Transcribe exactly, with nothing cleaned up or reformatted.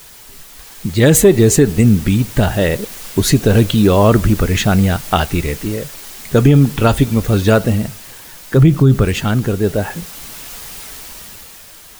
जैसे जैसे दिन बीतता है उसी तरह की और भी परेशानियां आती रहती है। कभी हम ट्रैफिक में फंस जाते हैं, कभी कोई परेशान कर देता है।